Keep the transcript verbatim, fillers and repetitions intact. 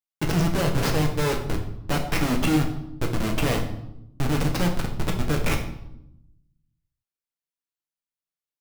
It is above the same word, that true too, of the U K. It is a test to the